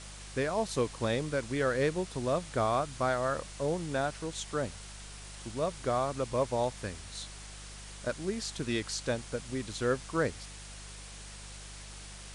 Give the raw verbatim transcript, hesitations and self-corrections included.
They also claim that we are able to love God by our own natural strength, to love God above all things, at least to the extent that we deserve grace.